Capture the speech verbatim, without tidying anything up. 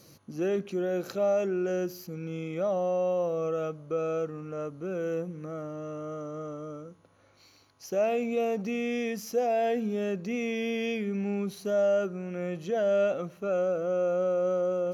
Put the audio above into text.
ذکر خلصنی یا رب بر لب من. سیدی سیدی موسی بن جعفر